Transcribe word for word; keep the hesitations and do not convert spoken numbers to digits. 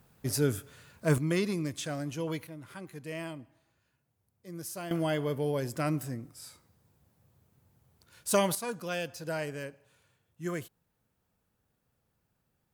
of, of meeting the challenge, or we can hunker down in the same way we've always done things. So I'm so glad today that you are here.